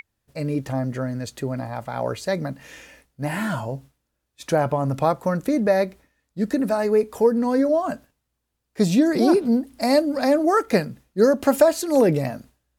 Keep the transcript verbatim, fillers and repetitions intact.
anytime during this two and a half hour segment. Now, strap on the popcorn feed bag. You can evaluate Corden all you want because you're yeah. eating and, and working. You're a professional again.